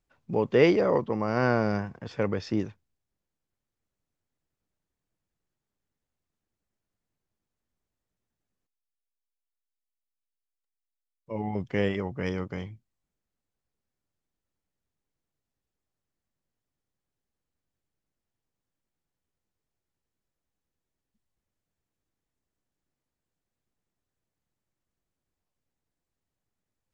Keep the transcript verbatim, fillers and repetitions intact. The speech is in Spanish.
¿Botella o tomar cervecita? Ok, ok, ok.